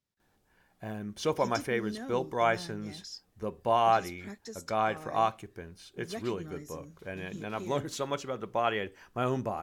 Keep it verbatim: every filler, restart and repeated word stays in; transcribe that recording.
And so far, I my favorite is Bill Bryson's that, yes. The Body, A Guide for Occupants. It's a really good book. And, it, and I've learned so much about the body, my own body.